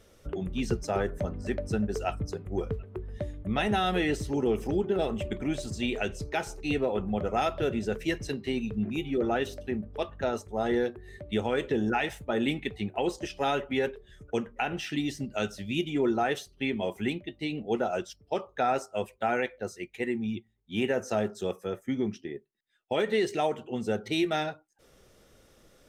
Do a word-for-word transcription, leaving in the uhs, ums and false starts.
um diese Zeit von siebzehn bis achtzehn Uhr. Mein Name ist Rudolf Ruder und ich begrüße Sie als Gastgeber und Moderator dieser vierzehntägigen Video-Livestream-Podcast-Reihe, die heute live bei LinkedIn ausgestrahlt wird und anschließend als Video-Livestream auf LinkedIn oder als Podcast auf Directors Academy jederzeit zur Verfügung steht. Heute ist lautet unser Thema